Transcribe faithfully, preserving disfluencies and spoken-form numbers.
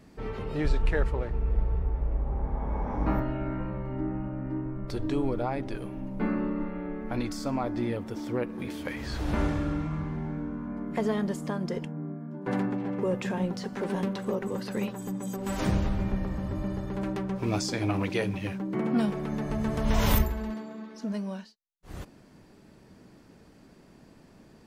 Use it carefully. To do what I do, I need some idea of the threat we face. As I understand it, we're trying to prevent World War Three. I'm not saying Armageddon here. No. Something worse.